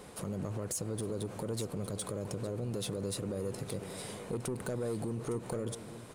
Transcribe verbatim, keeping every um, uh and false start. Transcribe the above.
ফোনে বা হোয়াটসঅ্যাপে যোগাযোগ করে যে কোনো কাজ করাতে পারবেন দেশে বা দেশের বাইরে থেকে। এই টোটকা বা এই গুণ প্রয়োগ করার